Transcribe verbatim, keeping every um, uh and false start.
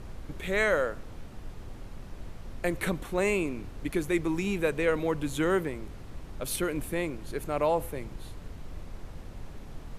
compare and complain because they believe that they are more deserving of certain things, if not all things.